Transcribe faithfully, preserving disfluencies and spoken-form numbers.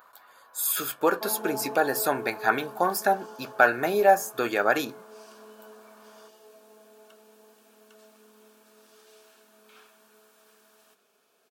Sus puertos principales son Benjamin Constant y Palmeiras do Javari.